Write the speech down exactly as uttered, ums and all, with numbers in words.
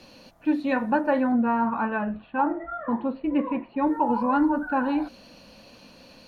Plusieurs bataillons d'Ar al-Sham font aussi défection pour rejoindre Tahrir.